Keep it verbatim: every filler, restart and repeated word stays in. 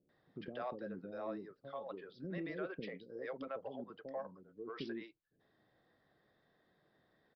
to adopt that as the value of colleges. And they made other changes. They opened up a whole new department, diversity